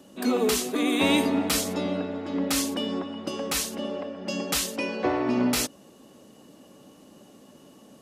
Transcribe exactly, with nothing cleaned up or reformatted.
Could be.